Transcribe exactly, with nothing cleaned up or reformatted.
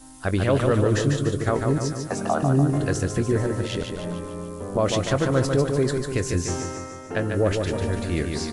I beheld her emotions with a countenance as unmoved as the figurehead of the ship, while she covered my still face with kisses and washed it in her tears.